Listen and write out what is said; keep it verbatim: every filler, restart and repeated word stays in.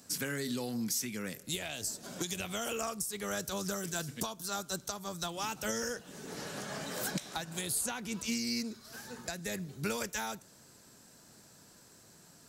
Very long cigarette. Yes, we get a very long cigarette holder that pops out the top of the water, and we suck it in, and then blow it out.